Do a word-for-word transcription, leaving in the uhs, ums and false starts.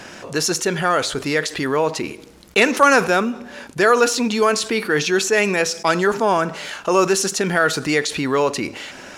This is Tim Harris with eXp Realty. In front of them, they're listening to you on speaker as you're saying this on your phone. Hello, this is Tim Harris with eXp Realty.